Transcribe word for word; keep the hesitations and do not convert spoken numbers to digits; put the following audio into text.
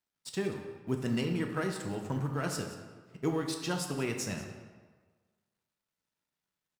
two. With the Name Your Price tool from Progressive. It works just the way it sounds.